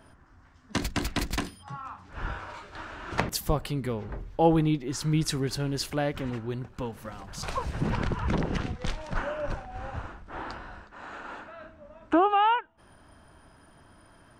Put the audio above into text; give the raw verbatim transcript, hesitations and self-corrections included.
Let's fucking go. All we need is me to return his flag and we'll win both rounds. Come on!